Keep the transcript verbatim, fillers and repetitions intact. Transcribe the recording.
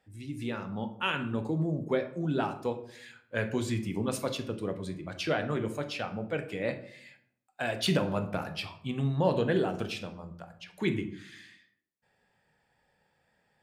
viviamo hanno comunque un lato, ehm, positivo, una sfaccettatura positiva. Cioè noi lo facciamo perché, ehm, ci dà un vantaggio. In un modo o nell'altro ci dà un vantaggio. Quindi